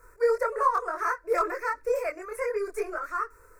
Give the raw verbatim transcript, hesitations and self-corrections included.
วิวจำลองเหรอคะเดี๋ยวนะคะที่เห็นนี่ไม่ใช่วิวจริงเหรอคะ